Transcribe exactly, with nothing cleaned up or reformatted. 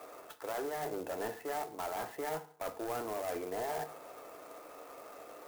Australia, Indonesia, Malasia, Papúa Nueva Guinea